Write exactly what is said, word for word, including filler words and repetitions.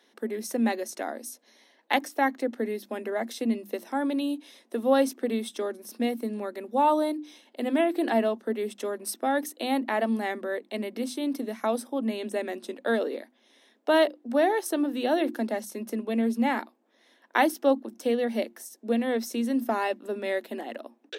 produced some megastars. X Factor produced One Direction and Fifth Harmony, The Voice produced Jordan Smith and Morgan Wallen, and American Idol produced Jordan Sparks and Adam Lambert, in addition to the household names I mentioned earlier. But where are some of the other contestants and winners now? I spoke with Taylor Hicks, winner of Season five of American Idol.